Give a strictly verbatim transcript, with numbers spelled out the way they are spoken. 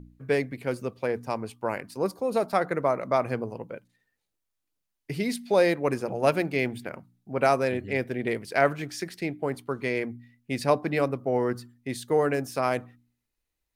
big because of the play of Thomas Bryant. So let's close out talking about, about him a little bit. He's played, what is it, eleven games now without mm-hmm. Anthony Davis, averaging sixteen points per game. He's helping you on the boards. He's scoring inside.